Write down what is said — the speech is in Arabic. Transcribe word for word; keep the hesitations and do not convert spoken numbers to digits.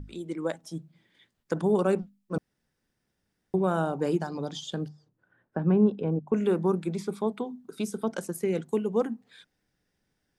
إيه دلوقتي؟ طب هو قريب من هو بعيد عن مدار الشمس؟ فاهماني؟ يعني كل برج ليه صفاته، في صفات أساسية لكل برج.